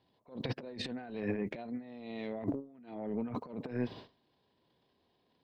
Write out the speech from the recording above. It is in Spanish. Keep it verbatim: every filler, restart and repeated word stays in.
cortes tradicionales de carne vacuna o algunos cortes de